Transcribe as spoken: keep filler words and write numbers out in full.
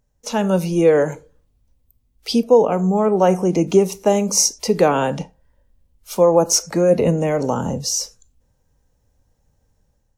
time of year, people are more likely to give thanks to God for what's good in their lives.